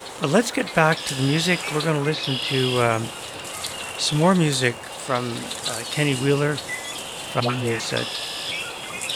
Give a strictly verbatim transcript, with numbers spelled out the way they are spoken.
But let's get back to the music. We're going to listen to um, some more music from uh, Kenny Wheeler from his uh,